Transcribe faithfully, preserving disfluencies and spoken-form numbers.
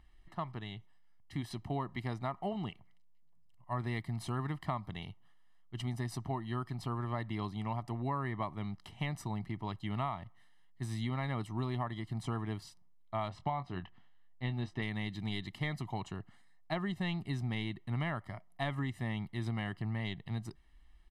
company to support, because not only are they a conservative company, which means they support your conservative ideals, and you don't have to worry about them canceling people like you and I. Because as you and I know, it's really hard to get conservatives uh, sponsored in this day and age, in the age of cancel culture. Everything is made in America. Everything is American made. And it's